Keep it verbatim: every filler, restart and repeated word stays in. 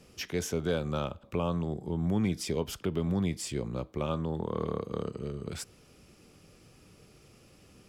S A D-a na planu municije, opskrbe municijom, na planu